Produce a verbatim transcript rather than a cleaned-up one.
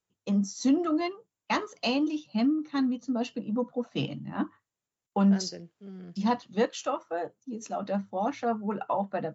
Entzündungen ganz ähnlich hemmen kann wie zum Beispiel Ibuprofen. Ja? Und mhm. die hat Wirkstoffe, die jetzt laut der Forscher wohl auch bei der